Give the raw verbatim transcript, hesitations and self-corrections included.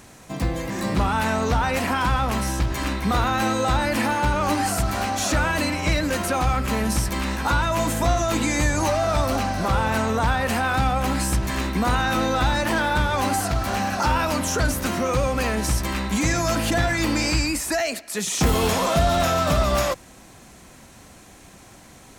My lighthouse, my lighthouse, shining in the darkness, I will follow you. Oh, my lighthouse, my lighthouse, I will trust the promise, you will carry me safe to shore.